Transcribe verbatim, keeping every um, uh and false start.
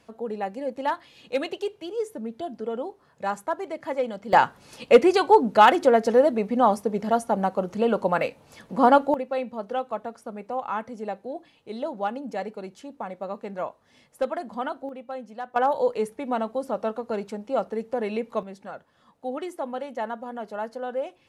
कोड़ी लगी रही एमतीक तीस मीटर दूर रास्ता भी देखा जाई नथिला। एथिजोगु गाड़ी चलाचल में विभिन्न असुविधार सामना करुथिले लोकमाने। घन कुहुड़ी पई भद्रक कटक समेत आठ जिला को येलो वार्निंग जारी करिछि पाणीपाग केन्द्र। सेपटे घन कुहुड़ी पई जिलापाल और एसपी मानकु सतर्क करिसेंति अतिरिक्त रिलीफ कमिशनर। कुहुड़ी समय जानवाहन चलाचल में